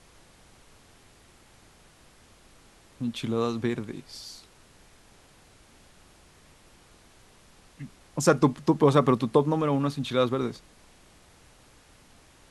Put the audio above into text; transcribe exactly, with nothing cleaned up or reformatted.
Enchiladas verdes. O sea, tu, tu- o sea, pero tu top número uno es enchiladas verdes.